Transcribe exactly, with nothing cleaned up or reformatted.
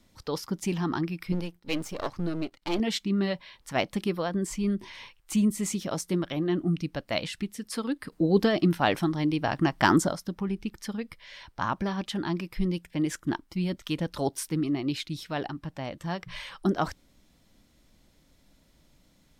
Auch Doskozil haben angekündigt, wenn sie auch nur mit einer Stimme Zweiter geworden sind, ziehen sie sich aus dem Rennen um die Parteispitze zurück oder im Fall von Randy Wagner ganz aus der Politik zurück. Babler hat schon angekündigt, wenn es knapp wird, geht er trotzdem in eine Stichwahl am Parteitag. Und auch